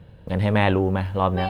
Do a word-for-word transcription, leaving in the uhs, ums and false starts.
งั้นให้แม่รู้ไหมรอบนี้